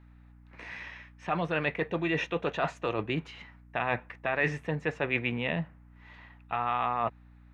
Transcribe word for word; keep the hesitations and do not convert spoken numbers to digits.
Samozrejme, keď to budeš toto často robiť, tak tá rezistencia sa vyvinie a